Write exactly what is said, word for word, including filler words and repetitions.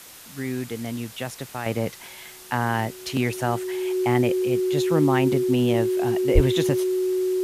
rude, and then you've justified it uh, to yourself. And it, it just reminded me of, uh, it was just a